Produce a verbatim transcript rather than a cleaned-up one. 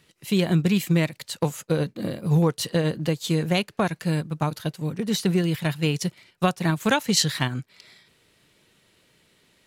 via een brief merkt of uh, uh, hoort uh, dat je wijkpark uh, bebouwd gaat worden. Dus dan wil je graag weten wat eraan vooraf is gegaan.